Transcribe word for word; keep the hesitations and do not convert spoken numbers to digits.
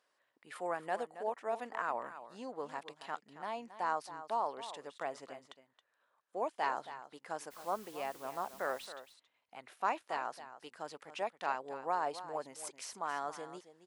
Before another quarter of an hour, you will have to count nine thousand dollars to the President, four thousand dollars because the Columbiad will not burst, and five thousand dollars because a projectile will rise more than six miles in the